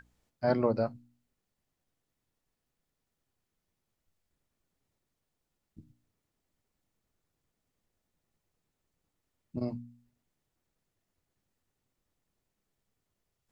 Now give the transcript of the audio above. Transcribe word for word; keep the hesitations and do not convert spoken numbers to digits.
حلو ده. مم.